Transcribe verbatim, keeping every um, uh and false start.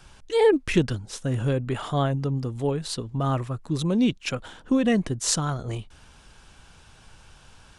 Impudence! They heard behind them the voice of Marfa Kuzminicha, who had entered silently.